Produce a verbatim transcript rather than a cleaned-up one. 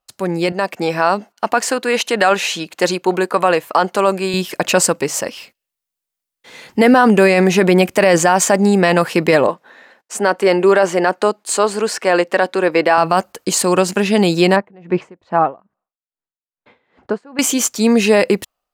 aspoň jedna kniha a pak jsou tu ještě další, kteří publikovali v antologiích a časopisech. Nemám dojem, že by některé zásadní jméno chybělo. Snad jen důrazy na to, co z ruské literatury vydávat, jsou rozvrženy jinak, než bych si přála. To souvisí s tím, že i